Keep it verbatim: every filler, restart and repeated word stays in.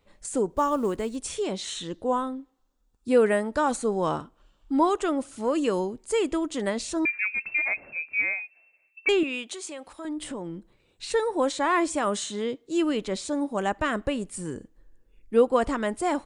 所暴露的一切时光。有人告诉我，某种浮游最多只能生。对于这些昆虫，生活十二小时意味着生活了半辈子。如果它们再